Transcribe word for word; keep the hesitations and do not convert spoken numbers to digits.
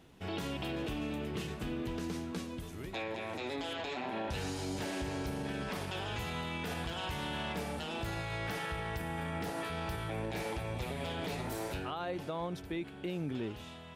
I don't speak English.